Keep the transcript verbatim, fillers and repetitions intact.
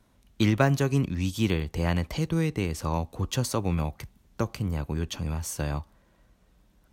일반적인 위기를 대하는 태도에 대해서 고쳐 써보면 어떻겠냐고 요청이 왔어요.